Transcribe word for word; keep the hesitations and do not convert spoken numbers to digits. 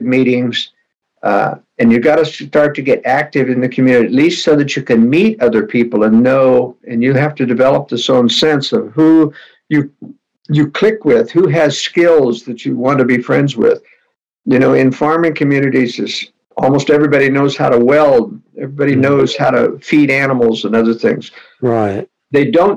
meetings, uh, and you've got to start to get active in the community, at least so that you can meet other people and know, and you have to develop this own sense of who you you click with, who has skills that you want to be friends with. You know, in farming communities, is almost everybody knows how to weld. Everybody knows how to feed animals and other things. Right. They don't